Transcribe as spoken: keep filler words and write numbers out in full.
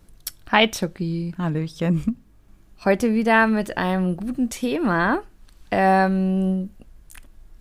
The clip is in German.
Hi Chucky. Hallöchen. Heute wieder mit einem guten Thema. Ähm,